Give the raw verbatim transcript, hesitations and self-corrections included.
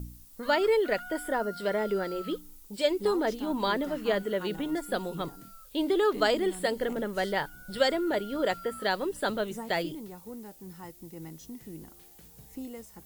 Viral రక్తస్రావ జ్వరాలు అనేవి జంతు మరియు మానవ వ్యాధుల విభిన్న సమూహం. ఇందులో వైరల్ సంక్రమణం వల్ల జ్వరం మరియు రక్తస్రావం సంభవిస్తాయి.